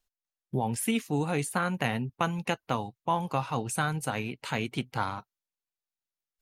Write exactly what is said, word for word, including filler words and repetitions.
黃師傅去山頂賓吉道幫個後生仔睇跌打